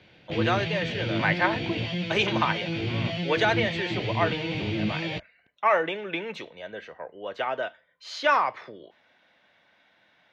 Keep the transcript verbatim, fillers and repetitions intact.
我家的电视呢，买家还贵。哎呀妈呀！嗯，我家电视是我二零零九年买的。二零零九年的时候，我家的夏普